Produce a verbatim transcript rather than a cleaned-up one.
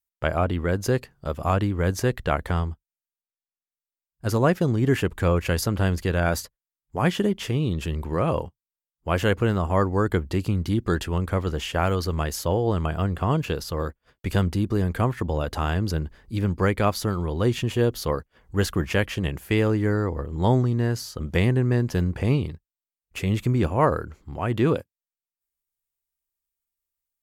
by Adi Redzik of adi redzik dot com. As a life and leadership coach, I sometimes get asked, why should I change and grow? Why should I put in the hard work of digging deeper to uncover the shadows of my soul and my unconscious, or become deeply uncomfortable at times and even break off certain relationships, or risk rejection and failure, or loneliness, abandonment, and pain? Change can be hard. Why do it?